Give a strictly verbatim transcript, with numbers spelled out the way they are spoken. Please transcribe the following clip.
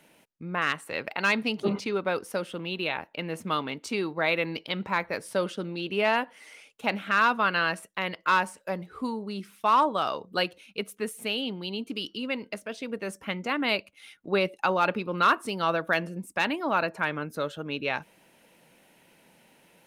Massive, and I'm thinking too about social media in this moment too, right? And the impact that social media can have on us and us and who we follow. Like it's the same. We need to be even, especially with this pandemic, with a lot of people not seeing all their friends and spending a lot of time on social media.